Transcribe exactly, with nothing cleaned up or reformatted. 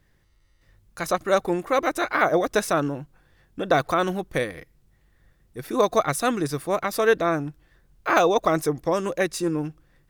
Kasapra konkurabata a ɛwɔ Tesa no no da kwan no ho pɛɛ. Efi hɔ kɔ Assemblies for Asɔredan a ɛwɔ kwantempɔn no akyi no